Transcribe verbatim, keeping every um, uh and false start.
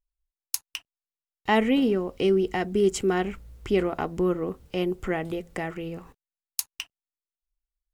Ariyo ewi abich mar piero aboro en pradek gariyo.